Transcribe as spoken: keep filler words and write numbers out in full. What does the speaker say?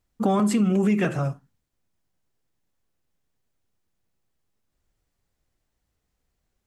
कौन सी मूवी का था?